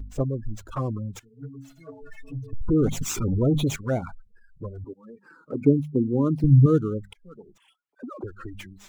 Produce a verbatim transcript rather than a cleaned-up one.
Some of his comrades were really filled into bursts of righteous wrath, my boy, against the wanton murder of turtles and other creatures.